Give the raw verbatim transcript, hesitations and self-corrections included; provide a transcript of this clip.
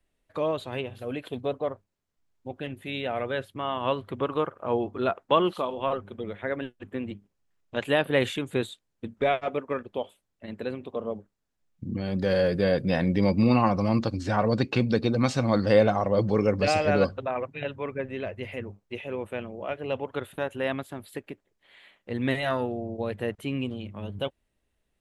اه صحيح، لو ليك في البرجر ممكن في عربية اسمها هالك برجر، او لا بالك او هالك برجر، حاجة من الاتنين دي. هتلاقيها في العشرين فيصل، بتبيع برجر تحفة، يعني انت لازم تجربه. ده ده يعني دي مضمونة على ضمانتك زي عربيات الكبدة كده مثلا، ولا هي لا عربيات برجر بس لا لا لا، حلوة؟ العربية البرجر دي لا، دي حلوة، دي حلوة فعلا، واغلى برجر فيها هتلاقيها مثلا في سكة المية وتلاتين جنيه، وهتاكل